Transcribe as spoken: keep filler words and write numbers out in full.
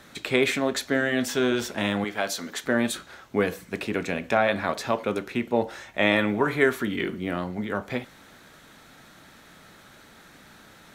educational experiences, and we've had some experience with the ketogenic diet and how it's helped other people, and we're here for you. You know, we are paying